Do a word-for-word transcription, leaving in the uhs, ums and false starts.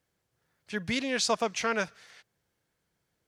If you're beating yourself up trying to